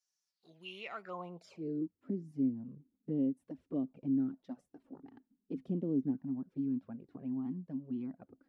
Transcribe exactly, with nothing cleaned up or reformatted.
we are going to presume that it's the book and not just the format. If Kindle is not going to work for you in twenty twenty-one, then we are up a